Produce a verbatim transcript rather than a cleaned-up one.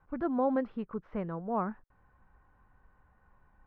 For the moment he could say no more.